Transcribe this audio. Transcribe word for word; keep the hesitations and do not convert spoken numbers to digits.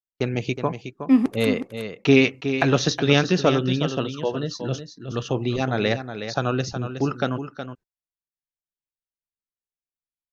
en México, en México uh-huh. eh, eh, que, que a los estudiantes, a los, estudiantes, a los niños, a los jóvenes, a los, jóvenes los, los obligan, los obligan a leer, a leer, o sea, no les inculcan un